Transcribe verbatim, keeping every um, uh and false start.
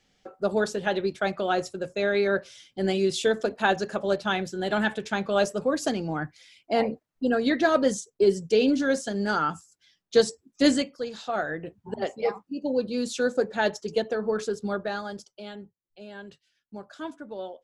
the horse that had to be tranquilized for the farrier, and they use Surefoot pads a couple of times, and they don't have to tranquilize the horse anymore. And, you know, your job is, is dangerous enough, just physically hard, that yeah. if people would use Surefoot pads to get their horses more balanced and, and more comfortable,